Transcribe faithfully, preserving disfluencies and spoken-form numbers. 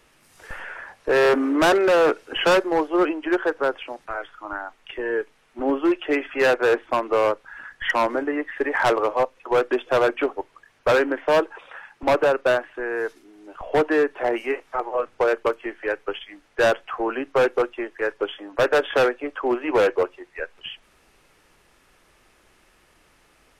من شاید موضوع رو اینجوری خدمت شما عرض کنم که موضوع کیفیت و استاندارد شامل یک سری حلقه ها که باید بهش توجه بکنیم. برای مثال ما در بحث خود تهیه مواد باید با کیفیت باشیم، در تولید باید با کیفیت باشیم و در شبکه توزیع باید با کیفیت باشیم.